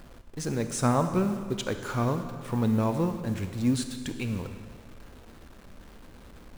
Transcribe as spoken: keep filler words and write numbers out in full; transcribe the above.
is an example which I culled from a novel and reduced to English.